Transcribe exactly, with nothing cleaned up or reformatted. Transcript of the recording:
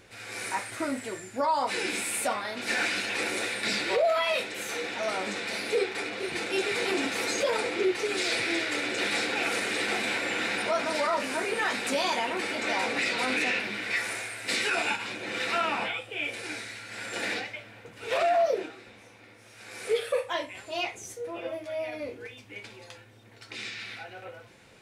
I proved you wrong, son. What? Hello. What in the world? How are you not dead? I don't get that. One second. I can't split it.